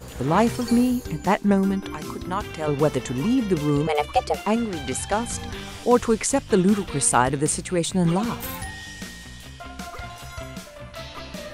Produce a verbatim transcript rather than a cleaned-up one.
For the life of me, at that moment, I could not tell whether to leave the room in a fit of angry disgust or to accept the ludicrous side of the situation and laugh.